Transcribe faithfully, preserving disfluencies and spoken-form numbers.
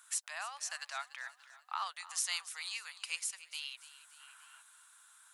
Spell, said the doctor. I'll do the same for you in case of need.